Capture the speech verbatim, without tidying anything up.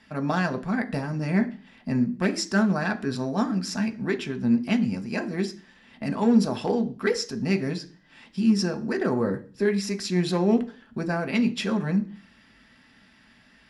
a mile apart down there, and Brace Dunlap is a long sight richer than any of the others, and owns a whole grist of niggers. He's a widower, thirty-six years old, without any children.